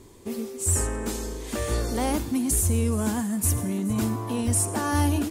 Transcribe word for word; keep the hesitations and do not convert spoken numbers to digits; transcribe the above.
Let me see what spring is like.